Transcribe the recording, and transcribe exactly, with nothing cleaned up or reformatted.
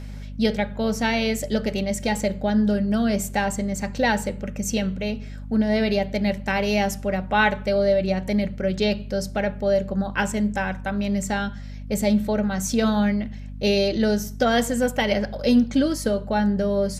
Y otra cosa es lo que tienes que hacer cuando no estás en esa clase, porque siempre uno debería tener tareas por aparte o debería tener proyectos para poder como asentar también esa, esa información, eh, los, todas esas tareas. E incluso cuando